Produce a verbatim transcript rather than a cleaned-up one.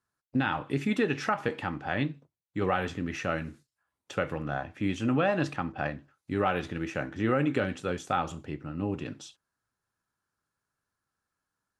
Now, if you did a traffic campaign, your ad is going to be shown to everyone there. If you use an awareness campaign, your ad is going to be shown because you're only going to those thousand people in an audience.